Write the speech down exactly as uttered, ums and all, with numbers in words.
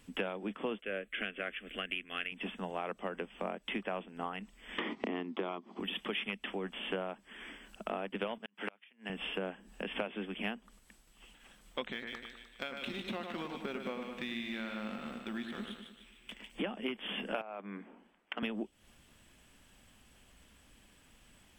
Uh, we closed a transaction with Lundin Mining just in the latter part of uh, two thousand nine, and uh, we're just pushing it towards uh, uh, development production as uh, as fast as we can. Okay. Um, can you talk a little bit about the uh, the resource? Yeah, it's. Um, I mean. W-